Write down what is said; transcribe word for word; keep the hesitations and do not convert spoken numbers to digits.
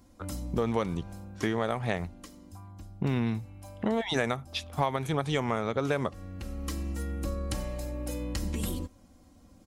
โดนบ่นอีกซื้อมาต้องแพงอืมไม่มีอะไรเนาะพอมันขึ้นมัธยมมาแล้วก็เริ่มแบบ